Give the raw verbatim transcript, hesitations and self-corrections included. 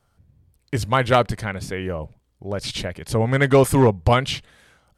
it's my job to kind of say, yo, let's check it. So I'm going to go through a bunch